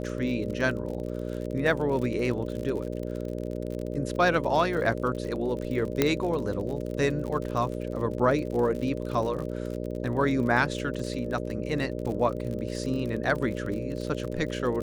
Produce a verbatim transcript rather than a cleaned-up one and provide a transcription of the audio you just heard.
tree in general, you never will be able to do it. In spite of all your efforts, it will appear big or little, thin or tufted, of a bright or a deep color, and were you master to see nothing in it but what can be seen in every tree, such a picture would